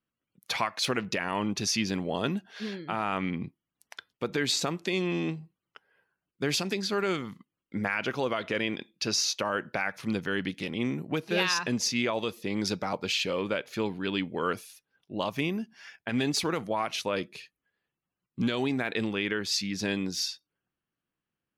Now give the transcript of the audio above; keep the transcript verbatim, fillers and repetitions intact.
talk sort of down to season one. Mm. Um, but there's something, there's something sort of magical about getting to start back from the very beginning with this yeah. and see all the things about the show that feel really worth loving, and then sort of watch, like, knowing that in later seasons